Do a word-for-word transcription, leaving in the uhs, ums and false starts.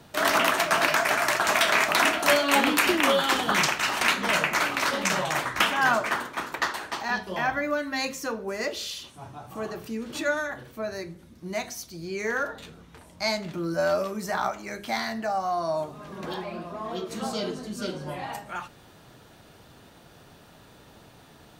So, everyone makes a wish for the future, for the next year, and blows out your candle. Wait, two seconds, two seconds.